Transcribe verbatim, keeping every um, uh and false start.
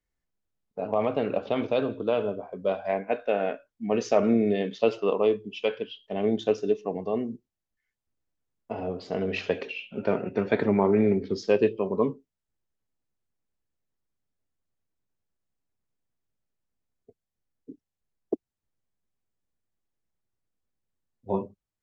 لا، هو عامة الأفلام بتاعتهم كلها أنا بحبها يعني. حتى هما لسه عاملين مسلسل قريب، مش فاكر كان عاملين مسلسل إيه في رمضان. آه بس أنا مش فاكر. أنت أنت فاكر هما عاملين مسلسلات إيه في رمضان؟ هو